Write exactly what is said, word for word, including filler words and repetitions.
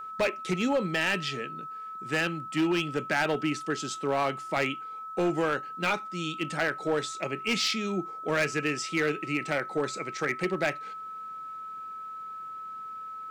But can you imagine them doing the Battle Beast versus Throg fight over not the entire course of an issue, or as it is here, the entire course of a trade paperback,